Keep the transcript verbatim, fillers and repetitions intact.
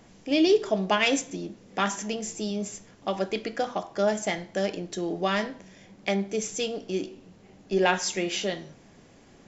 Lily combines the bustling scenes of a typical hawker centre into one enticing illustration